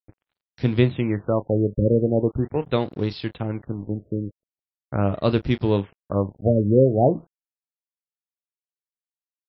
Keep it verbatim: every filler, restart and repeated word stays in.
convincing yourself that you're better than other people. Don't waste your time convincing uh, other people of, of why you're right.